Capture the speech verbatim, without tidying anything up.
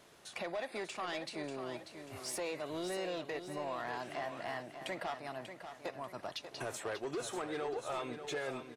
Okay, what if you're trying to save a little bit more and, and, and drink coffee on a bit more of a budget? That's right. Well, this one, you know, um, Jen,